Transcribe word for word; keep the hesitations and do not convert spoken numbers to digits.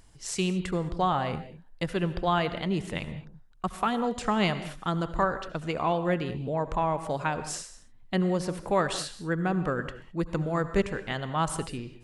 seemed to imply, if it implied anything, a final triumph on the part of the already more powerful house, and was of course remembered with the more bitter animosity